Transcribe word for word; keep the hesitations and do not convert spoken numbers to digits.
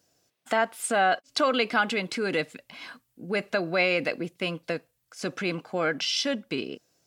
That's uh, totally counterintuitive with the way that we think the Supreme Court should be.